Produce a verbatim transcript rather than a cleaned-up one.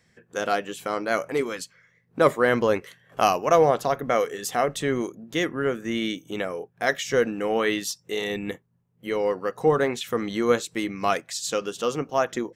that I just found out. Anyways, enough rambling. Uh, what I want to talk about is how to get rid of the, you know, extra noise in your recordings from U S B mics. So this doesn't apply to